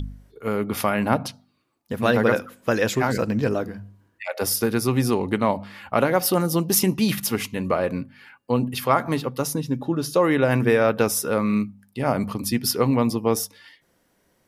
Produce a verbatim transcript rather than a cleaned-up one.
äh, gefallen hat. Ja, vor allem, weil, er, weil er schuld ist an der Niederlage. Ja, das, das sowieso, genau. Aber da gab es so, so ein bisschen Beef zwischen den beiden. Und ich frage mich, ob das nicht eine coole Storyline wäre, dass, ähm, ja, im Prinzip es irgendwann sowas